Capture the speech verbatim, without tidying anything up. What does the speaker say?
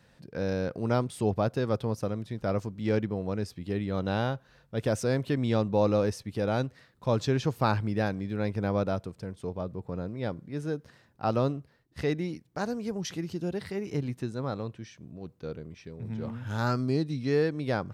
اونم صحبته و تو مثلا میتونی طرفو بیاری به عنوان اسپیکر یا نه. و کسایی هم که میان بالا اسپیکرن کالچرشو فهمیدن، میدونن که نباید اوت اف ترن صحبت بکنن. میگم یه زد الان خیلی بعدم یه مشکلی که داره خیلی الیتیزم الان توش مد داره میشه اونجا. همه دیگه میگم